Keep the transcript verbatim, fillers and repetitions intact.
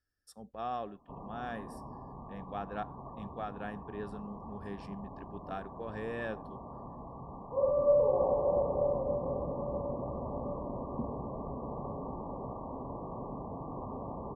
São Paulo e tudo mais, é, enquadrar, enquadrar a empresa no, no regime tributário correto.